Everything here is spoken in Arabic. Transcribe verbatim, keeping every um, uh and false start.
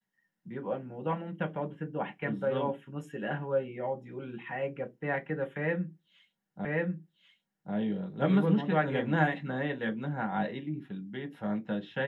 بيبقى الموضوع ممتع، بتقعدوا تدوا احكام بقى، يقف بالظبط. في نص القهوة يقعد يقول حاجة بتاع كده، فاهم؟ فاهم. ايوه، لما فبيبقى المشكله الموضوع احنا جامد. لعبناها، احنا ايه لعبناها عائلي في البيت، فانت شايف